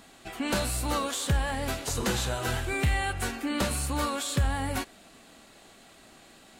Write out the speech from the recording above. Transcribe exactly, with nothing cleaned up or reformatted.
Ну слушай, слышал? Нет, ну слушай.